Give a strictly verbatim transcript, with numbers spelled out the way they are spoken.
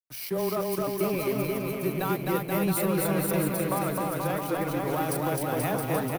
Showed up, showed up, did not get any sort of response. It's actually going to be the last question I have for you.